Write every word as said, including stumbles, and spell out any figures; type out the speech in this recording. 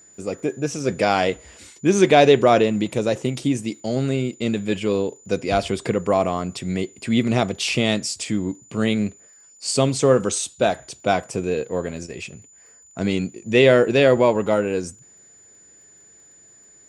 is like th- this is a guy. This is a guy they brought in because I think he's the only individual that the Astros could have brought on to make to even have a chance to bring some sort of respect back to the organization. I mean, they are they are well regarded as